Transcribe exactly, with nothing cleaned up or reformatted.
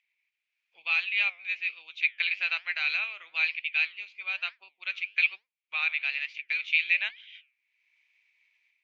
उबाल लिया आपने, जैसे वो चिक्कल के साथ आपने डाला और उबाल के निकाल लिया, उसके बाद आपको पूरा चिक्कल को बाहर निकाल लेना, चिक्कल को छील लेना।